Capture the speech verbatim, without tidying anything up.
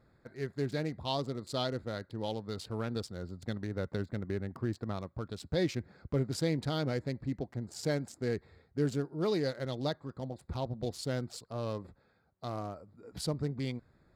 If there's any positive side effect to all of this horrendousness, it's going to be that there's going to be an increased amount of participation. But at the same time, I think people can sense that there's a really a, an electric, almost palpable sense of uh, something being